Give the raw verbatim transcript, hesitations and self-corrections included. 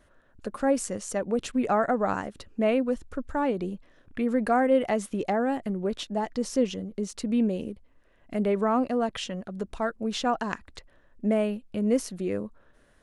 The crisis at which we are arrived may, with propriety, be regarded as the era in which that decision is to be made, and a wrong election of the part we shall act may, in this view,